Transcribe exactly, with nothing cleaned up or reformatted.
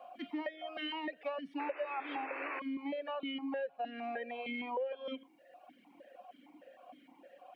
أتيناك سبعا من المثاني